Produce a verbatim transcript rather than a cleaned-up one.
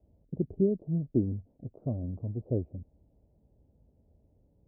It appeared to have been a trying conversation.